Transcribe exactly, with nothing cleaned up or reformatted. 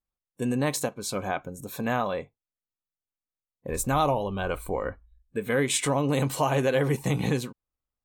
Then the next episode happens, the finale. And it's not all a metaphor. They very strongly imply that everything is